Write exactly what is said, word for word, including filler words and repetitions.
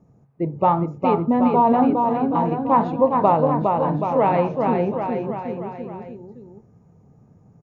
the bank statement balance, and the cash book balance, and try to